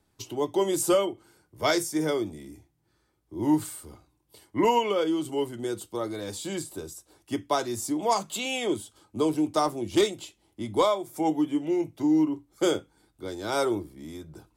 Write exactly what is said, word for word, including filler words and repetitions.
Uma comissão vai se reunir. Ufa! Lula e os movimentos progressistas, que pareciam mortinhos, não juntavam gente, igual fogo de monturo, ganharam vida.